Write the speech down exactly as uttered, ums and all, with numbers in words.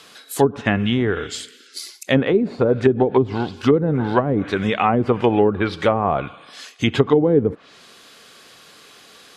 for ten years. And Asa did what was good and right in the eyes of the Lord his God. He took away the